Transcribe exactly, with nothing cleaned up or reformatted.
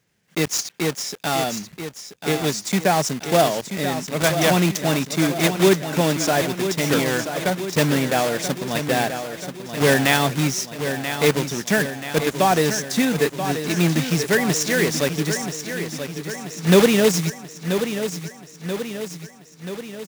It's it's um it's, it's um, it was two thousand twelve, and okay, twenty twenty-two it would coincide with the ten year, ten million dollars or something like that, where now he's able to return. But the thought is too that I mean he's very mysterious. Like he just nobody knows if he, nobody knows if he, nobody knows if he, nobody knows.